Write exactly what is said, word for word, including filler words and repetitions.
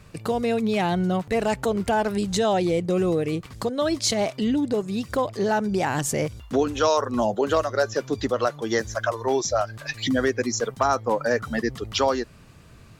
Come ogni anno, per raccontarvi gioie e dolori, con noi c'è Ludovico Lambiase. Buongiorno, buongiorno, grazie a tutti per l'accoglienza calorosa che mi avete riservato, eh, come hai detto, gioie